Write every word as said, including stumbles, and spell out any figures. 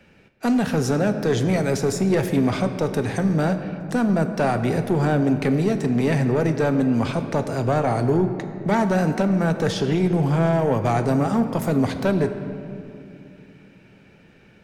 أن خزانات التجميع الأساسية في محطة الحمة تمت تعبئتها من كميات المياه الواردة من محطة أبار علوك بعد أن تم تشغيلها، وبعدما أوقف المحتل